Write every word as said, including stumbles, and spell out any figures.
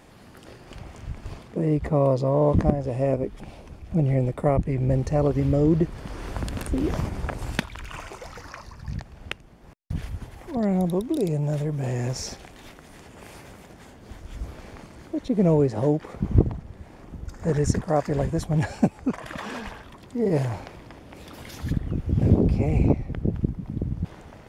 They cause all kinds of havoc when you're in the crappie mentality mode. See ya. Probably another bass. But you can always hope that it's a crappie like this one. Yeah. Okay.